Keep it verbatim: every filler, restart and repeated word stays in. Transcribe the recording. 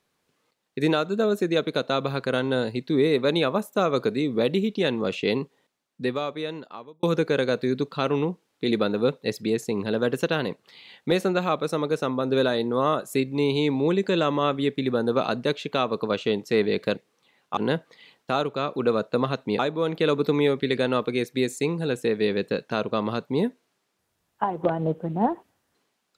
ඉතින් අද දවසේදී අපි කතා බහ කරන්න හිතුවේ එවැනි අවස්ථාවකදී වැඩිහිටියන් වශයෙන් දෙමාපියන් අවබෝධ කරගත යුතු කරුණු පිළිබඳව S B S සිංහල වැඩසටහනේ. මේ සඳහා අප සමග සම්බන්ධ වෙලා ඉන්නවා සිඩ්නිහි මූලික ළමාවිය පිළිබඳව අධ්‍යක්ෂිකාවක වශයෙන් සේවය කරන තාරුකා උඩවත්ත මහත්මිය. ආයුබෝවන් කියලා ඔබතුමියව පිළිගන්නවා අපගේ S B S සිංහල සේවය වෙත තාරුකා මහත්මිය. ආයුබෝවන් එපුණා.